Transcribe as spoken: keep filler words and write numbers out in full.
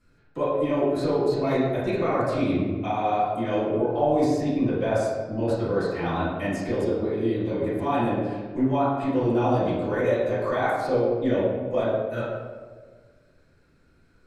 But, you know, so so when I I think about our team, uh, you know, we're always seeking the best, most diverse talent and skills that we that we can find, and we want people to not only be great at their craft, so, you know, but, uh